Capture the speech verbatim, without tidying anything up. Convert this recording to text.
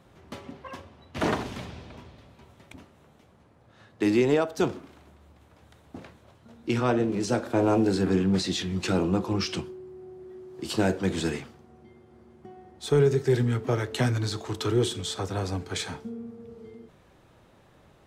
Dediğini yaptım. İhalenin İzak Fernandez'e verilmesi için hünkârımla konuştum. İkna etmek üzereyim. Söylediklerimi yaparak kendinizi kurtarıyorsunuz Sadrazam Paşa.